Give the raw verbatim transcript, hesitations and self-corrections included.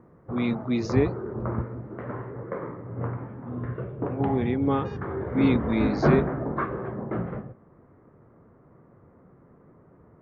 wigwize nk'uburima wigwize